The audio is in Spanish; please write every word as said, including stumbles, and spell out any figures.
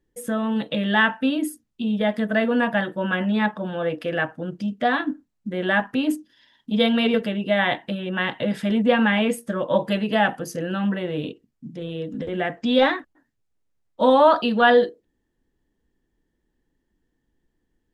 son el lápiz y ya que traigo una calcomanía como de que la puntita del lápiz y ya en medio que diga eh, ma- eh, feliz día maestro o que diga pues el nombre de, de, de la tía o igual